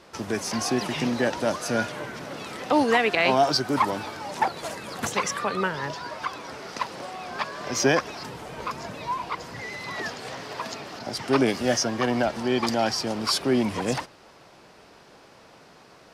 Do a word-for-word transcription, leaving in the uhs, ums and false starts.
Bits and see if we can get that. Uh... Oh, there we go. Oh, that was a good one. This looks quite mad. That's it. That's brilliant. Yes, I'm getting that really nicely on the screen here.